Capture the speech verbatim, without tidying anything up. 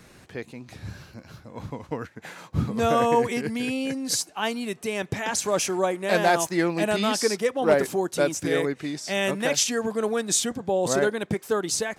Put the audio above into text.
picking? or, no, it means I need a damn pass rusher right now. And that's the only and piece? And I'm not going to get one right. with the fourteenth That's the pick. only piece? And okay. next year we're going to win the Super Bowl, so right. they're going to pick thirty-second.